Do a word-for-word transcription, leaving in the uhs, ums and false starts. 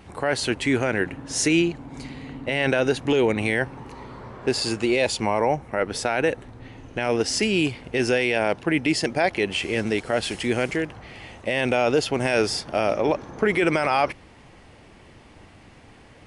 Chrysler two hundred C, and uh, this blue one here. This is the S model right beside it. Now the C is a uh, pretty decent package in the Chrysler two hundred, and uh, this one has uh, a pretty good amount of options.